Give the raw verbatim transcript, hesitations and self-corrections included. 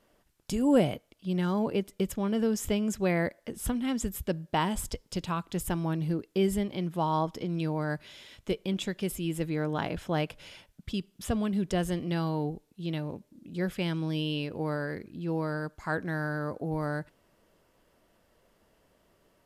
do it. You know, it's, it's one of those things where sometimes it's the best to talk to someone who isn't involved in your, the intricacies of your life. Like pe- someone who doesn't know, you know, your family or your partner or